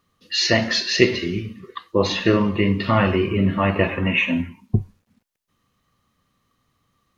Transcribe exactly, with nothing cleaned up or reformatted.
"Sex City" was filmed entirely in high definition.